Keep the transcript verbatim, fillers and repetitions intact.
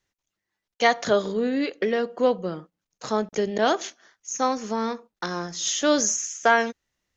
quatre rue Le Gobin, trente-neuf, cent vingt à Chaussin